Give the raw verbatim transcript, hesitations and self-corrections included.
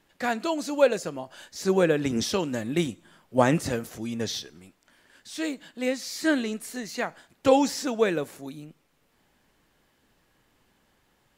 感动是为了什么？是为了领受能力，完成福音的使命。所以，连圣灵赐下都是为了福音。